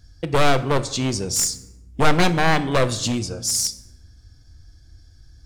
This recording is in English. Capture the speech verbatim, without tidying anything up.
My dad loves Jesus. Yeah, my mom loves Jesus.